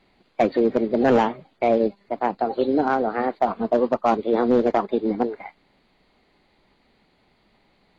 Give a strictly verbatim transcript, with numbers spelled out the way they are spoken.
ไก่ซื้อเป็นเป็นนั่นแหละไก่สภาพท้องถิ่นเนาะหรอฮะสองมาแต่อุปกรณ์ที่เขามีในท้องถิ่นมันก็